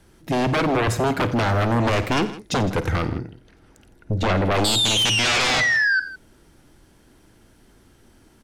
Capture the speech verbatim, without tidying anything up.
ਤੀਬਰ ਮੌਸਮੀ ਘਟਨਾਵਾਂ ਨੂੰ ਲੈ ਕੇ ਚਿੰਤਤ ਹਨ। ਜਲਵਾਯੂ ਪ੍ਰਕਿਰਿਆ